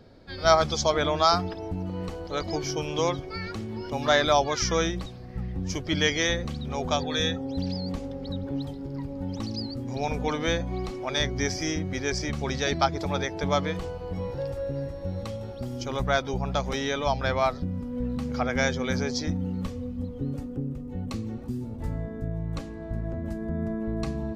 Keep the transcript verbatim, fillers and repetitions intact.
হয়তো সব এলো না, তবে খুব সুন্দর। তোমরা এলে অবশ্যই চুপি লেগে নৌকা করে ভ্রমণ করবে। অনেক দেশি বিদেশি পরিযায়ী পাখি তোমরা দেখতে পাবে। চলো, প্রায় দু ঘন্টা হয়ে এলো, আমরা এবার ঘাটে ঘাটে চলে এসেছি।